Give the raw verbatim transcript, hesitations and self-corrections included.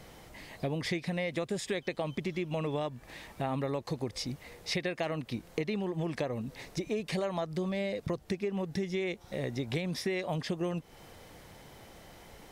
এবং সেইখানে যথেষ্ট একটা কম্পিটিটিভ মনোভাব আমরা লক্ষ্য করছি। সেটার কারণ কি? এটাই মূল মূল কারণ যে এই খেলার মাধ্যমে প্রত্যেকের মধ্যে যে যে গেমসে অংশগ্রহণ